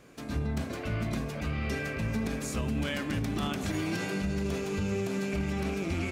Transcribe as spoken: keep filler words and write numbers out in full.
Somewhere in my dreams